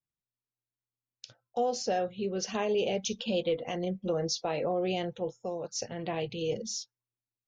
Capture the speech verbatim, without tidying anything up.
Also, he was highly educated and influenced by Oriental thoughts and ideas.